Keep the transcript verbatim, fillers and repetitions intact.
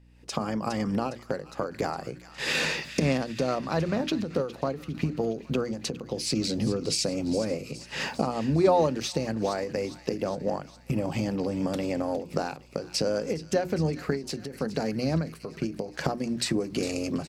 time. I am not a credit card guy. And um, I'd imagine that there are quite a few people during a typical season who are the same way. Um, we all understand why they, they don't want, you know, handling money and all of that. But uh, it definitely creates a different dynamic for people coming to a game